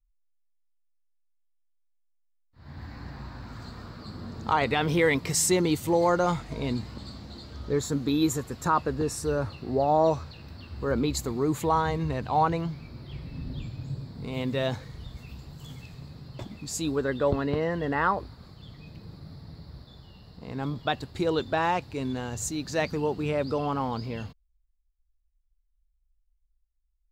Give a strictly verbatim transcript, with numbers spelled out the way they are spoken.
All right, I'm here in Kissimmee, Florida, and there's some bees at the top of this uh, wall where it meets the roof line, that awning. And uh, you see where they're going in and out. And I'm about to peel it back and uh, see exactly what we have going on here.